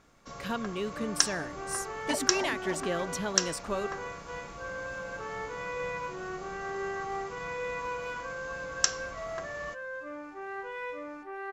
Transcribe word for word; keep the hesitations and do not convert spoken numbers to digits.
Come new concerns. The Screen Actors Guild telling us, quote,